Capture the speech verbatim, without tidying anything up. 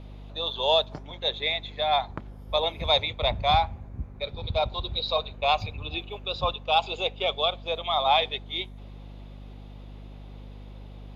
Deus ótimo, muita gente já falando que vai vir para cá. Quero convidar todo o pessoal de Cáceres, inclusive tinha um pessoal de Cáceres aqui agora, fizeram uma live aqui.